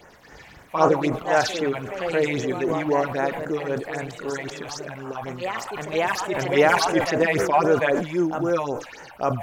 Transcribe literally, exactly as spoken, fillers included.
Father, we bless you and praise you that you are that good and gracious and loving God. And we ask you today, Father, that you will